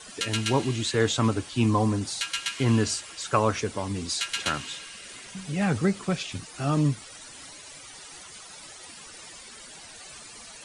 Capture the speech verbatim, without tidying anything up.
And what would you say are some of the key moments in this scholarship on these terms? Yeah, great question. Um,